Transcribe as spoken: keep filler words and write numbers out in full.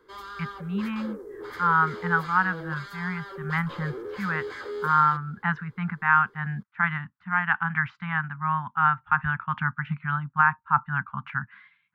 its meaning, um, and a lot of the various dimensions to it um, as we think about and try to try to understand the role of popular culture, particularly Black popular culture,